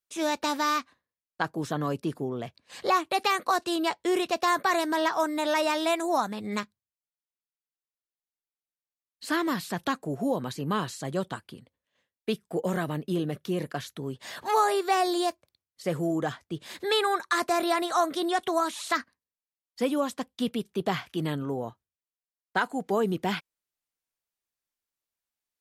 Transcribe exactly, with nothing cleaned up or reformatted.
Syötävää, Taku sanoi Tikulle. Lähdetään kotiin ja yritetään paremmalla onnella jälleen huomenna. Samassa Taku huomasi maassa jotakin. Pikkuoravan ilme kirkastui. Voi veljet, se huudahti. Minun ateriani onkin jo tuossa. Se juosta kipitti pähkinän luo. Taku poimi pähkinän.